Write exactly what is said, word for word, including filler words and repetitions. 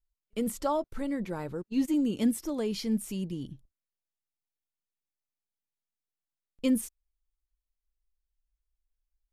Install printer driver using the installation C D. Install